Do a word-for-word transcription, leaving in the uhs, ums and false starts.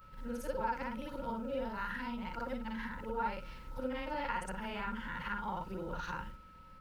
รู้สึกว่าการที่คุณโอ๊ตมีเวลาให้เนี่ยก็เป็นปัญหาด้วยคุณแม่ก็เลยอาจจะพยายามหาทางออกอยู่อะค่ะ